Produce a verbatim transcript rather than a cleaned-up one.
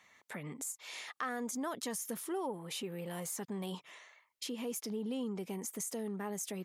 Prince. And not just the floor, she realised suddenly. She hastily leaned against the stone balustrade